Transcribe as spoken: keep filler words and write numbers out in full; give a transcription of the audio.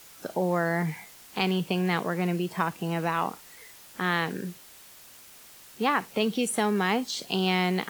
or anything that we're going to be talking about. Um, yeah, thank you so much. And